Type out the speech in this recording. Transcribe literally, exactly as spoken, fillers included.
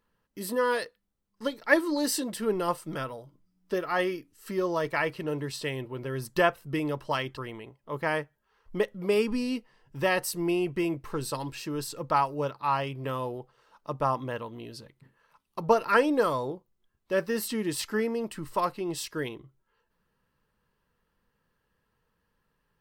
is not, like, I've listened to enough metal that I feel like I can understand when there is depth being applied to screaming, okay? M- maybe that's me being presumptuous about what I know about metal music. But I know that this dude is screaming to fucking scream.